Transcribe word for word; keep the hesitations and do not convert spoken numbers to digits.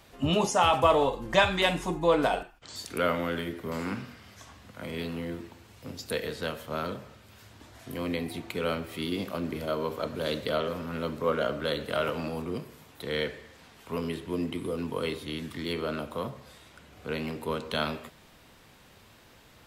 Musa Barrow Gambian football lal. Assalamualaikum. I ñu Mister Essa Fall ñëw neen ci kiram fi on behalf of Ablaye Diallo man la brother Ablaye Diallo Modou te promise bu ndigon boy ci deliver nako pare ñu ko tank